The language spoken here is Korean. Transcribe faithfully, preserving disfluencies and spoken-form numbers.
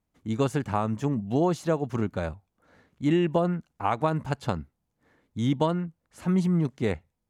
이것을 다음 중 무엇이라고 부를까요? 일 번 아관파천, 이 번 삼십육 개,